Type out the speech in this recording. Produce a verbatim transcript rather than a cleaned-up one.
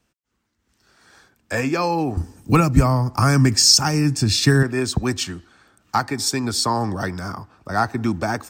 Hey, yo, what up, y'all? I am excited to share this with you. I could sing a song right now. Like I could do backflips